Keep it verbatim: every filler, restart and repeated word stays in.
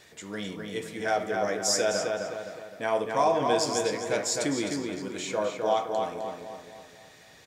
dream if you have the right setup. Now the problem is, is that it cuts too easily with a sharp block plane.